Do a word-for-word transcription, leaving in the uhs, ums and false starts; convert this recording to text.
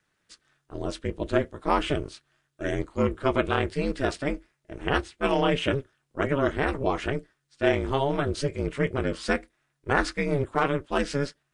Unless people take precautions. They include COVID nineteen testing, enhanced ventilation, regular hand washing, staying home and seeking treatment if sick, masking in crowded places,